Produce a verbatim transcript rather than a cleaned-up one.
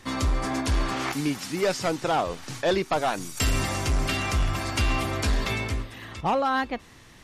Migdia Central, Eli Pagant. Hola, què